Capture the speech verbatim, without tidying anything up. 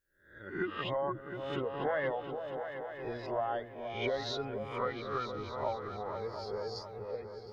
So the twelve is like Jason and Freddie Prinze.